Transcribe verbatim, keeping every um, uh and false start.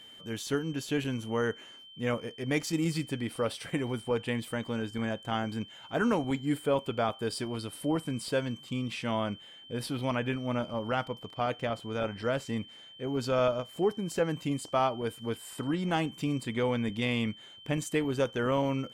There's certain decisions where, you know, it, it makes it easy to be frustrated with what James Franklin is doing at times. And I don't know what you felt about this. It was a fourth and seventeen, Sean. This was one I didn't want to uh, wrap up the podcast without addressing. It was a fourth and seventeen spot with, with three nineteen to go in the game. Penn State was at their own